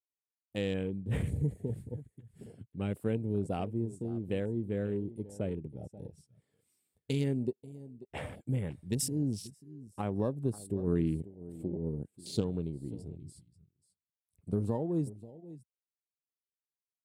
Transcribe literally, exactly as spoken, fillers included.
And my friend was obviously very, very excited about this. And, and man, this is, I love this story for so many reasons. There's always